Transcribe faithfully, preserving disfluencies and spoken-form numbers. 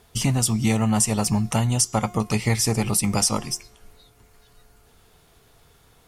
Los indígenas huyeron hacia las montañas para protegerse de los invasores.